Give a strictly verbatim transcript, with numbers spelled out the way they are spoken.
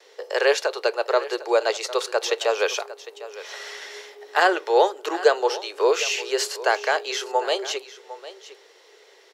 Reszta to tak naprawdę była nazistowska Trzecia Rzesza. Albo druga możliwość jest taka, iż w momencie,